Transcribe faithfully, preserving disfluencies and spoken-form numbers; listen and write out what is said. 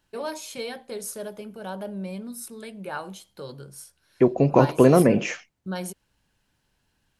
Eu achei a terceira temporada menos legal de todas. Eu concordo Mas, plenamente. mas